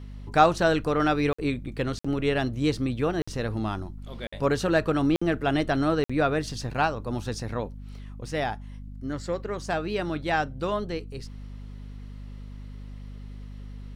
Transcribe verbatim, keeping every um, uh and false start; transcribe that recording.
causa del coronavirus y que no se murieran diez millones de seres humanos. Okay. Por eso la economía en el planeta no debió haberse cerrado como se cerró. O sea, nosotros sabíamos ya dónde es